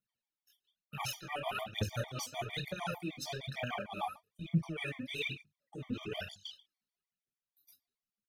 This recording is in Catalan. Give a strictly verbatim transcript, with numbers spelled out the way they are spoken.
L'astronòleg des de Costa Rica fins a Nicaragua, incloent-hi honduras.